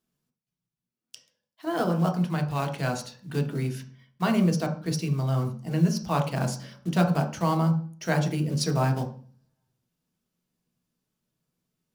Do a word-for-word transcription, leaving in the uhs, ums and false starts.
Hello, and welcome to my podcast, Good Grief. My name is Doctor Christine Malone, and in this podcast, we talk about trauma, tragedy, and survival.